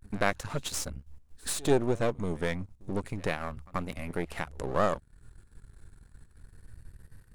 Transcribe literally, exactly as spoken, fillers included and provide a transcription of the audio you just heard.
back to Hutchison, who stood without moving, looking down on the angry cat below.